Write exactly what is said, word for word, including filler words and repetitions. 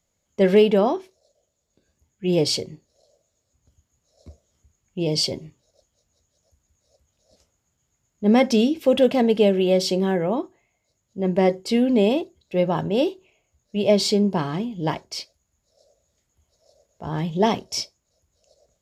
the rate of reaction. Reaction. Number D, photochemical reaction haro. Number two ne me reaction by light. By light.